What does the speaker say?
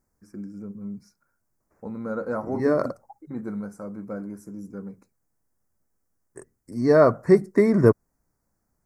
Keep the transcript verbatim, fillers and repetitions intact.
belgesel izlememiz. Onu merak ya hobi, Ya hobi midir mesela bir belgesel izlemek? ya pek değil de